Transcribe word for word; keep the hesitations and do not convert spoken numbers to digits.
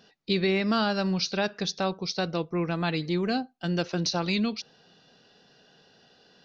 I B M ha demostrat que està al costat del programari lliure en defensar Linux.